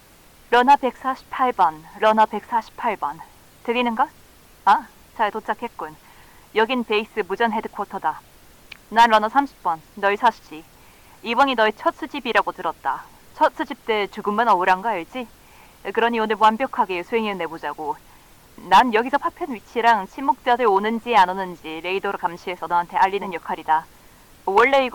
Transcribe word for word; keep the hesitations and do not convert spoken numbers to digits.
러너 백사십팔 번, 러너 백사십팔 번. 들리는가? 아, 잘 도착했군. 여긴 베이스 무전 헤드쿼터다. 난 러너 삼십 번, 널 사수지. 이번이 너의 첫 수집이라고 들었다. 첫 수집 때 조금만 억울한 거 알지? 그러니 오늘 완벽하게 수행해내보자고. 난 여기서 파편 위치랑 침묵자들 오는지 안 오는지 레이더로 감시해서 너한테 알리는 역할이다. 원래 이거